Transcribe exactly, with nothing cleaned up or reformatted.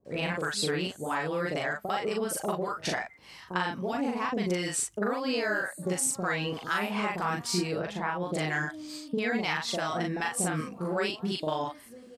anniversary while we were there, but it was a work trip. Um, what had happened is earlier this spring, I had gone to a travel dinner here in Nashville and met some great people